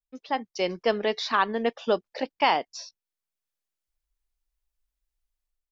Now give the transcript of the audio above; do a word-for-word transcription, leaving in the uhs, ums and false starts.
plentyn gymryd rhan yn y clwb criced.